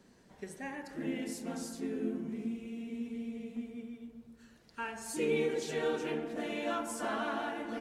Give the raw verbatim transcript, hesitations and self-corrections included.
'Cause that's Christmas to me. I see the children play outside.